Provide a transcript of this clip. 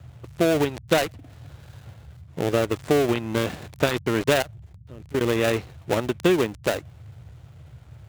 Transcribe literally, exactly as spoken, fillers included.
four-win stake, although the four-win uh, data is out. So it's really a one to two win stake.